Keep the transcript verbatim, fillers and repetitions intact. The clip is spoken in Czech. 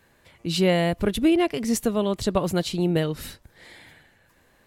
že proč by jinak existovalo třeba označení MILF?